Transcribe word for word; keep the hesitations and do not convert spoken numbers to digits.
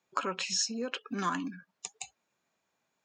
Demokratisiert? Nein.